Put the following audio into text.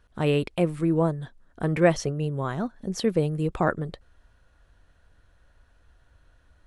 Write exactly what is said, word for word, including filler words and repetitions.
I ate every one, undressing meanwhile and surveying the apartment.